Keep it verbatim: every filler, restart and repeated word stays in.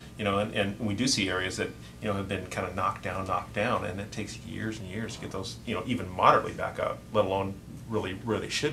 You know, and, and we do see areas that, you know, have been kind of knocked down, knocked down, and it takes years and years to get those, you know, even moderately back up, let alone really where they should